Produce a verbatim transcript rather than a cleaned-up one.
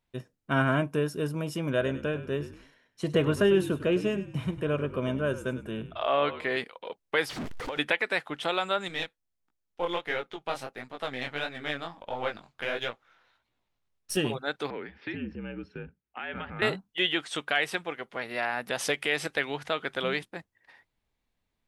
Ajá, entonces es muy similar. Entonces, entonces, si te gusta Jujutsu Kaisen, te lo recomiendo bastante. Ok, o- pues ahorita que te escucho hablando de anime, por lo que veo tu pasatiempo también es ver anime, ¿no? O bueno, creo yo, como Sí, uno de tus hobbies, ¿sí? Sí, sí me gusta. Además de ajá. Jujutsu Kaisen, porque pues ya, ya sé que ese te gusta o que te lo viste.